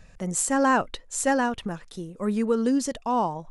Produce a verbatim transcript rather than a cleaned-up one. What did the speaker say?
Then sell out, sell out, Marquis, or you will lose it all.